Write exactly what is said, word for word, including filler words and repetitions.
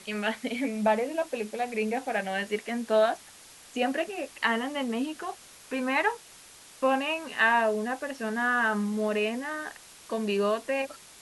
en, va- en varias de las películas gringas, para no decir que en todas, siempre que hablan de México, primero ponen a una persona morena con bigote